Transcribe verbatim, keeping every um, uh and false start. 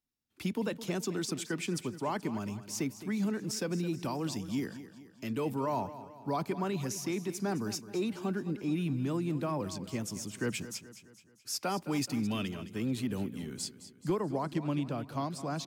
People that cancel their subscriptions with Rocket Money save three hundred seventy-eight dollars a year. And overall, Rocket Money has saved its members eight hundred eighty million dollars in canceled subscriptions. Stop wasting money on things you don't use. Go to rocket money dot com slash